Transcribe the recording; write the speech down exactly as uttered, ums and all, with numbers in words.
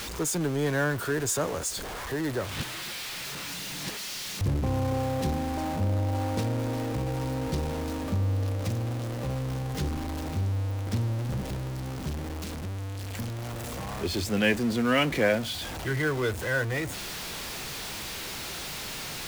Listen to me and Aaron create a set list. Here you go. This is the Nathans and Ron cast. You're here with Aaron Nath.